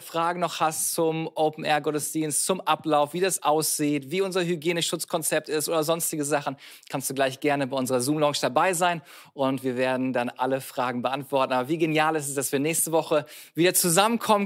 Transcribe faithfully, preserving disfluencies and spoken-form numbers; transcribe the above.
Fragen noch hast zum Open-Air-Gottesdienst, zum Ablauf, wie das aussieht, wie unser Hygieneschutzkonzept ist oder sonstige Sachen, kannst du gleich gerne bei unserer Zoom-Lounge dabei sein und wir werden dann alle Fragen beantworten. Aber wie genial ist es, dass wir nächste Woche wieder zusammenkommen